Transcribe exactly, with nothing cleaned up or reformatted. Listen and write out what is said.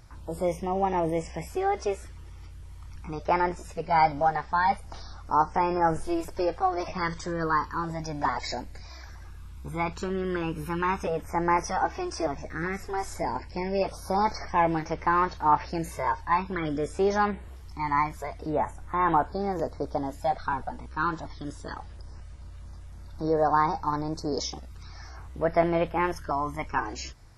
Vocês não van a usar facilities. They cannot justify bona fides of any of these people. We have to rely on the deduction. That to me makes the matter, it's a matter of utility. I ask myself, can we accept Harmon's account of himself? I make decision, and I say yes. I am opinion that we can accept Harmon's account of himself. You rely on intuition. What Americans call the conch.